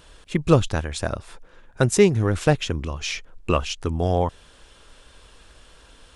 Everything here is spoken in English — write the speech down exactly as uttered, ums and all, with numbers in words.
She blushed at herself, and seeing her reflection blush, blushed the more.